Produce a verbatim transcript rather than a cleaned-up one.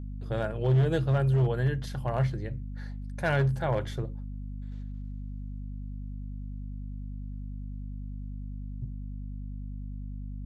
盒饭，我觉得那盒饭就是我能吃好长时间，看上去太好吃了。